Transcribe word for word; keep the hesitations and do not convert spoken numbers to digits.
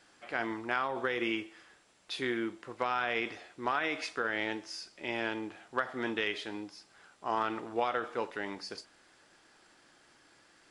I'm now ready to provide my experience and recommendations on water filtering systems.